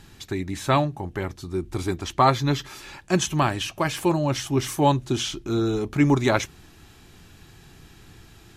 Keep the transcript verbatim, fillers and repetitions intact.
Esta edição, com perto de trezentas páginas. Antes de mais, quais foram as suas fontes uh, primordiais?